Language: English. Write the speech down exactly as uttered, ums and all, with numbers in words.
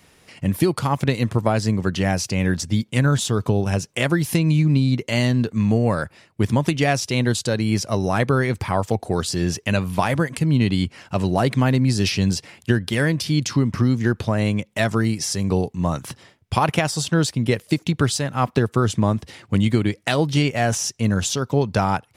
And feel confident improvising over jazz standards. The Inner Circle has everything you need and more. With monthly jazz standard studies, a library of powerful courses, and a vibrant community of like-minded musicians, you're guaranteed to improve your playing every single month. Podcast listeners can get fifty percent off their first month when you go to L J S inner circle dot